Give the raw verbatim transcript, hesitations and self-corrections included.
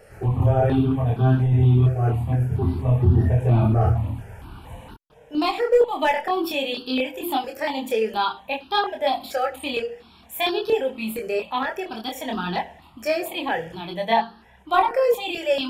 മെഹബൂബ് വടക്കാഞ്ചേരി എഴുതി സംവിധാനം ചെയ്യുന്ന എട്ടാമത് ഷോർട്ട് ഫിലിം സെവന്റി റുപ്പീസിന്റെ ആദ്യ പ്രദർശനമാണ് ജയശ്രീ ഹാളിൽ നടന്നത്. വടക്കാഞ്ചേരിയിലെയും